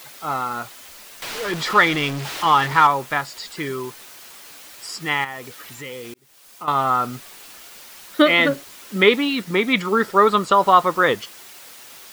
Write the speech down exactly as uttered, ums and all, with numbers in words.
uh, training on how best to snag Zaid. Um, and maybe maybe Drew throws himself off a bridge.